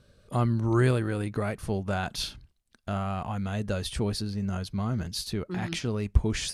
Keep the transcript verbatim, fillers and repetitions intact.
I'm really, really grateful that uh, I made those choices in those moments to mm-hmm. actually push